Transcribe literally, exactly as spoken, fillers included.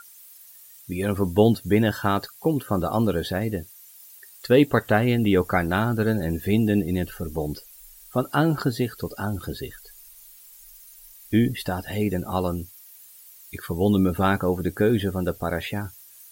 Wie een verbond binnengaat, komt van de andere zijde. Twee partijen die elkaar naderen en vinden in het verbond, van aangezicht tot aangezicht. U staat heden allen. Ik verwonder me vaak over de keuze van de parasha,